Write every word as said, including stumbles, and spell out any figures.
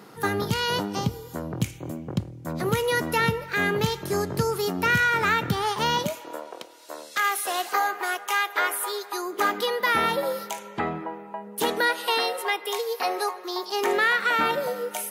for me, hey. And when you're done, I'll make you do it all again. I said, oh my God, I see you walking by. Take my hands, my dear, and look me in my eyes.